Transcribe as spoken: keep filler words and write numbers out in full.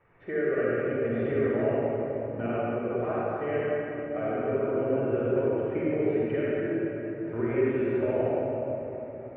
Here that I think you can steer wrong. Now, with the pot stand, I built the one that the folks, people suggested, three inches tall.